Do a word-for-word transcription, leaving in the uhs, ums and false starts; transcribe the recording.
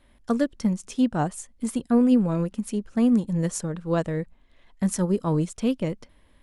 A Lipton's T-bus is the only one we can see plainly in this sort of weather, and so we always take it.